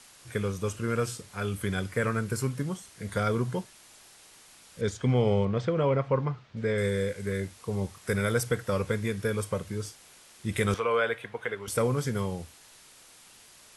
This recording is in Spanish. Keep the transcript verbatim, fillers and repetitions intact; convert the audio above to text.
que los dos primeros al final quedaron antes últimos en cada grupo. Es como, no sé, una buena forma de, de como tener al espectador pendiente de los partidos y que no solo vea el equipo que le gusta a uno, sino